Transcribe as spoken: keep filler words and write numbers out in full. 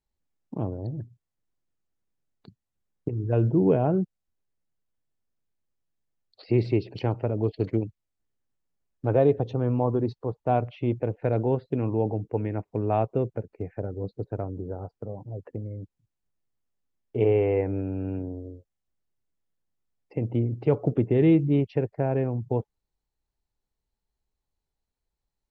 Va bene. Quindi dal due al... Sì, sì, ci facciamo Ferragosto-Giugno. Magari facciamo in modo di spostarci per Ferragosto in un luogo un po' meno affollato, perché Ferragosto sarà un disastro altrimenti. E, mm, senti, ti occupi te di di cercare un po'.